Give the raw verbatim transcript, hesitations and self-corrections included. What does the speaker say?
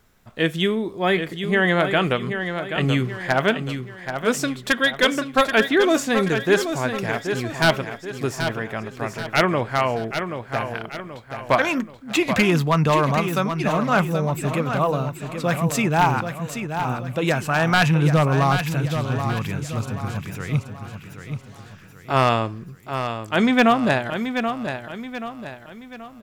If you like if you hearing about like Gundam, hearing about Gundam and you haven't, and you haven't listened to Great Gundam Project, if you're listening to this podcast and you haven't listened to Great Gundam Project, I don't know how. I don't know how. I don't know how. I mean, G D P is one dollar a month. And, you know, not everyone wants to give a dollar, so I can see that. I can see that. But yes, I imagine it is not a large percentage of the audience listening to this M P three. Um, um, I'm even on there. I'm even on there. I'm even on there. I'm even on there.